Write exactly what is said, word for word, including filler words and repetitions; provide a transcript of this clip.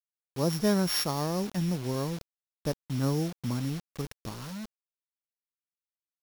Was there a sorrow in the world that no money could buy?